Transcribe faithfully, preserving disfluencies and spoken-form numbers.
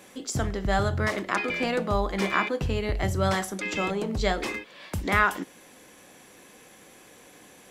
some developer, an applicator bowl, and an applicator, as well as some petroleum jelly. Now,